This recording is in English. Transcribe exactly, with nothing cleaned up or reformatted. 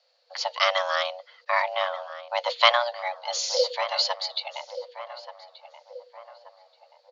of aniline are known where the phenyl group is further substituted.